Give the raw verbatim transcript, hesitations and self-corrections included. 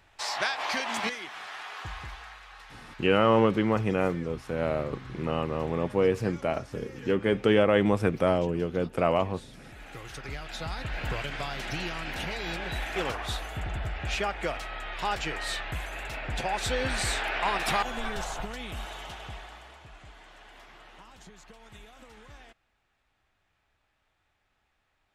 Yo nada más me estoy imaginando, o sea, no, no, uno puede sentarse. Yo que estoy ahora mismo sentado, yo que trabajo. Shotgun, Hodges, tosses on top of your screen. Hodges going the other way.